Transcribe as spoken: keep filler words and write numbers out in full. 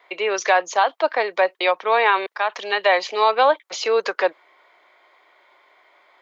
divus gadus atpakaļ, bet joprojām katru nedēļas nogali es jūtu, ka